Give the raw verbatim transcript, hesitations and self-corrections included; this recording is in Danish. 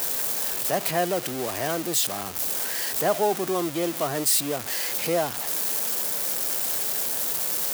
Der kalder du, og Herren vil svare. Der råber du om hjælp, og han siger, her